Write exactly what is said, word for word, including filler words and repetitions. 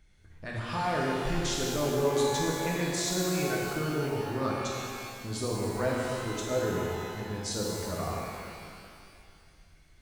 and higher in pitch the bell rose until it ended suddenly in a gurgling grunt, as though the breath which uttered it had been suddenly cut off.